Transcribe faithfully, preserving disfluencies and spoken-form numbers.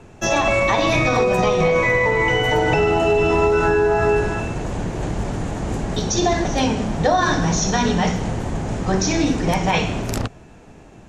ありがとうございます。いちばん線ドアが閉まります。ご注意ください。